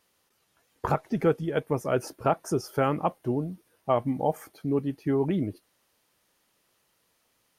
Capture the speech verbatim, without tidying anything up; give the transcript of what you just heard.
Praktiker, die etwas als praxisfern abtun, haben oft nur die Theorie nicht.